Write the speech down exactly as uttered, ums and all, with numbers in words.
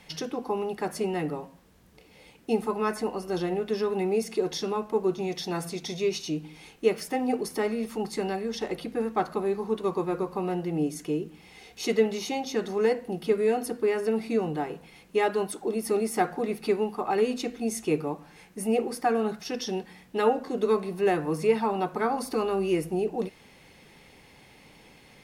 szczytu komunikacyjnego. Informację o zdarzeniu dyżurny miejski otrzymał po godzinie trzynastej trzydzieści. Jak wstępnie ustalili funkcjonariusze ekipy wypadkowej ruchu drogowego Komendy Miejskiej, siedemdziesięciodwuletni kierujący pojazdem Hyundai, jadąc ulicą Lisa Kuli w kierunku Alei Cieplińskiego, z nieustalonych przyczyn na ukrył drogi w lewo zjechał na prawą stronę jezdni ulicy